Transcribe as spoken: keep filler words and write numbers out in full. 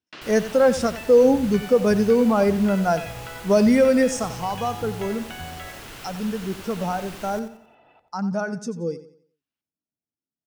എത്ര ശക്തവും ദുഃഖഭരിതവുമായിരുന്നു എന്നാൽ വലിയ വലിയ സഹാബാക്കൾ പോലും അതിൻ്റെ ദുഃഖഭാരത്താൽ അന്താളിച്ചു പോയി.